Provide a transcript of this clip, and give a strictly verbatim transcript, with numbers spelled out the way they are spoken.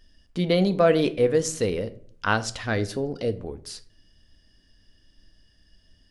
Did anybody ever see it? Asked Hazel Edwards.